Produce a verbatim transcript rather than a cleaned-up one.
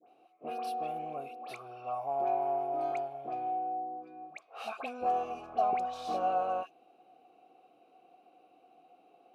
It's been way too long. I can lay on my side.